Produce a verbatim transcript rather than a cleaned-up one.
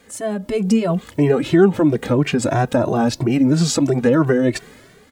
It's a big deal. And, you know, hearing from the coaches at that last meeting, this is something they're very excited